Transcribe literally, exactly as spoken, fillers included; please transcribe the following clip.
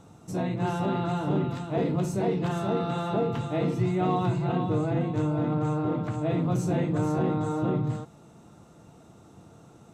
Husaina, hey Husaina, hey Zion Al-Duaina, hey Husaina.